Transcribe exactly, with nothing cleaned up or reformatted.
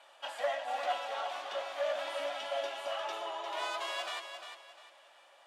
Segura